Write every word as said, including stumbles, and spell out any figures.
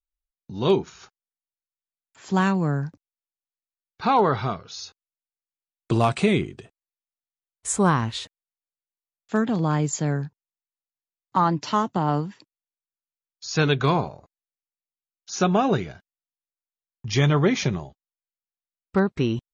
Loaf. Flower. Powerhouse. Blockade. Slash. Fertilizer. On top of. Senegal. Somalia. Generational. Burpee.